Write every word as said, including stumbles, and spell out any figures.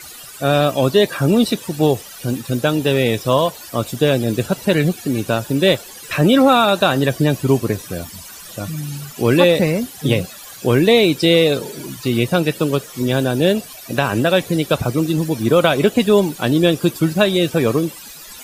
어, 어제 강훈식 후보 전, 전당대회에서 어, 주자였는데 사퇴를 했습니다. 근데 단일화가 아니라 그냥 드롭을 했어요. 그러니까 음, 원래 사퇴? 예 원래 이제, 이제 예상됐던 것 중에 하나는 나 안 나갈 테니까 박용진 후보 밀어라 이렇게 좀 아니면 그 둘 사이에서 여론